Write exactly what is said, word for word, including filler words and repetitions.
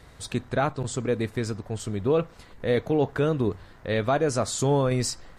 que tratam sobre a defesa do consumidor, é, colocando é, várias ações,